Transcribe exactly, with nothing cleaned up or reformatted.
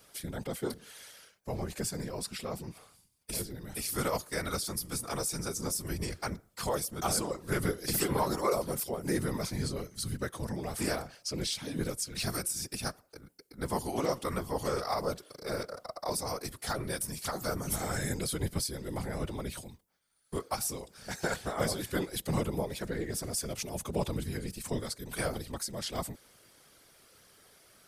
Vielen Dank dafür. Warum habe ich gestern nicht ausgeschlafen? Ich, weiß ich, nicht mehr. Ich würde auch gerne, dass wir uns ein bisschen anders hinsetzen, dass du mich nicht ankeuchst mit. Achso, ich will morgen in Urlaub, mein Freund. Nee, wir machen hier so, so wie bei Corona. Ja. So eine Scheibe dazwischen. Ich habe jetzt, ich habe eine Woche Urlaub, dann eine Woche Arbeit, äh, außer Haus. Ich kann jetzt nicht krank werden, mein Freund. Nein, das wird nicht passieren. Wir machen ja heute mal nicht rum. Ach so. Also ich bin, ich bin heute Morgen, ich habe ja gestern das Setup schon aufgebaut, damit wir hier richtig Vollgas geben können, ja. Wenn ich maximal schlafen.